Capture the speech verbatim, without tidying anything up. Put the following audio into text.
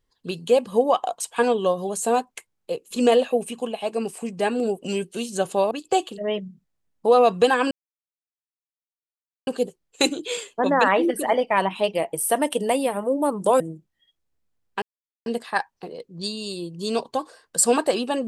بيتجاب هو سبحان الله، هو السمك فيه ملح وفيه كل حاجه، ما فيهوش دم وما فيهوش زفاره، بيتاكل. تمام. هو ربنا عامله كده. انا ربنا عايزه عامله كده. اسالك على حاجه، السمك الني عموما ضار. عندك حق، دي دي نقطه. بس هما تقريبا